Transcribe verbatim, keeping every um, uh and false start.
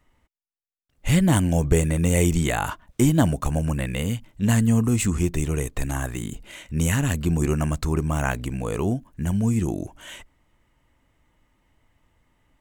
Hena ng'ombe nene ya iria ina mukamo munene na nyondo icuhite irorete nathi. Ni ya rangi muiru na maturi ma rangi mweru na muiru.